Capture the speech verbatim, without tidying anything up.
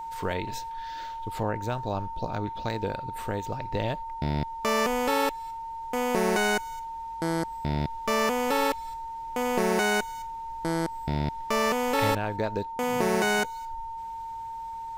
phrase. So for example, I'm pl I will play the, the phrase like that. And I've got the